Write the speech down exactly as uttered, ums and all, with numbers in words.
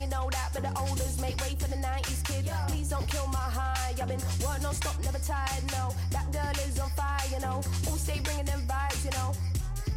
You know that, but the olders make way for the nineties kid. Yeah. Please don't kill my high. I've been work non stop, never tired. No, that girl is on fire. You know, all stay bringing them vibes. You know.